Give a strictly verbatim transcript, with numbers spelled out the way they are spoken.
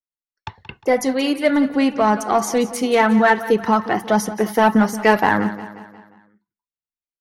Dydw i ddim yn gwybod os wyt ti am werthu popeth dros y bythefnos gyfan.